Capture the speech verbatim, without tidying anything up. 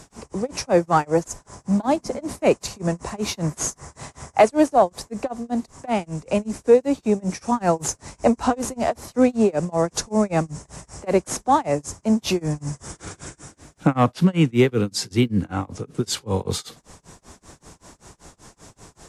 retrovirus might infect human patients. As a result, the government banned any further human trials, imposing a three-year moratorium that expires in June. Uh, to me, the evidence is in now that this was